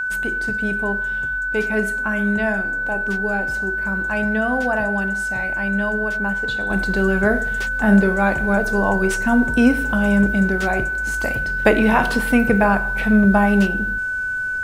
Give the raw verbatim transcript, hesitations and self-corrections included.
speak to people because I know that the words will come. I know what I want to say. I know what message I want to deliver, and the right words will always come if I am in the right state. But you have to think about combining